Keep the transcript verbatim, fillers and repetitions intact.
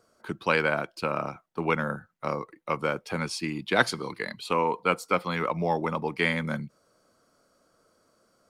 could play that uh, the winner of, of that Tennessee Jacksonville game. So that's definitely a more winnable game than